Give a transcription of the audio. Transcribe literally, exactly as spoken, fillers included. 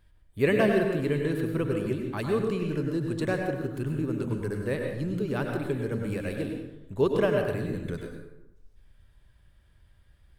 இரண்டாயிரத்து இரண்டு பிப்ரவரியில் அயோத்தியிலிருந்து குஜராத்திற்கு திரும்பி வந்து கொண்டிருந்த இந்து யாத்திரிகள் நிரம்பிய ரயில் கோத்ரா நகரில் நின்றது.